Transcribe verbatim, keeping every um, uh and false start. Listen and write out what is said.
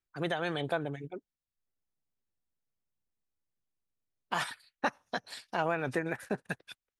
A mí también me encanta, me encanta. Ah, ah, bueno, tiene-